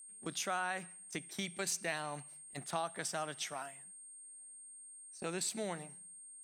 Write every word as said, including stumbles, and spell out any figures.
would try to keep us down and talk us out of trying. So this morning,